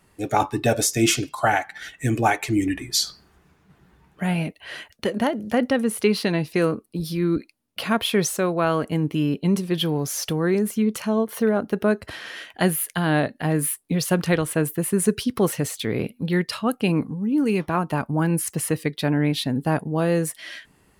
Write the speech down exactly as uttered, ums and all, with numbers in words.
about the devastation of crack in Black communities. Right. Th- that that devastation, I feel you capture so well in the individual stories you tell throughout the book. As uh, as your subtitle says, this is a people's history. You're talking really about that one specific generation that was